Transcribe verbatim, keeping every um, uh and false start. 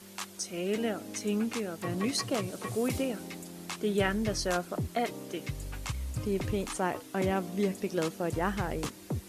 Tale og tænke og være nysgerrig og få gode idéer. Det er hjernen, der sørger for alt det. Det er pænt sejt, og jeg er virkelig glad for, at jeg har en.